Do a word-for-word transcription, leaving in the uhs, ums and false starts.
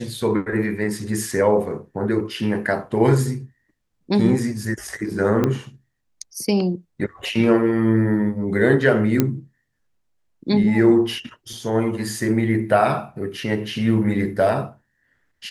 de sobrevivência de selva quando eu tinha quatorze, Uhum. quinze, dezesseis anos. Sim. Eu tinha um, um grande amigo e Uhum. eu tinha o sonho de ser militar. Eu tinha tio militar,